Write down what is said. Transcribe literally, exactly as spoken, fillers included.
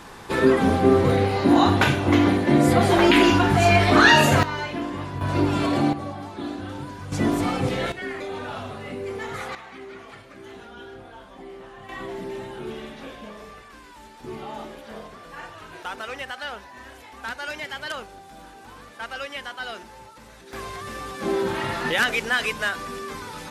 Tatalon niya, tatalon. Tatalon niya, tatalon. Tatalon niya, tatalon. Yan, gitna, gitna.